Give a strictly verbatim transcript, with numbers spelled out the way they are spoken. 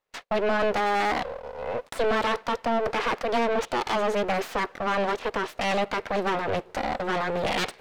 úgymond kimaradtatok, de hát ugye most ez az időszak van, vagy hát azt élitek, hogy valamit, valamiért